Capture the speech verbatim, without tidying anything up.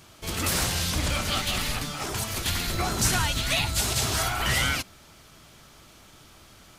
Try this!